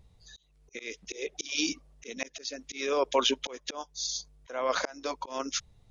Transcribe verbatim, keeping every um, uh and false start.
Este, y en este sentido, por supuesto, trabajando con